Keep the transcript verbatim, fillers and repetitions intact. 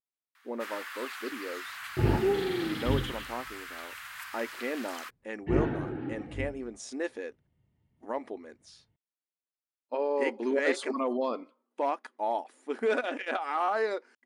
one of our first videos, you know which one I'm talking about. I cannot, and will not, and can't even sniff it, Rumplemints. Oh, it, Blue Ice one oh one. Fuck off. I,